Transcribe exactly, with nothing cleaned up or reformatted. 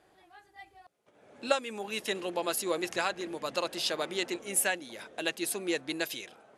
لا من مغيث ربما سوى مثل هذه المبادرة الشبابية الإنسانية التي سميت بالنفير.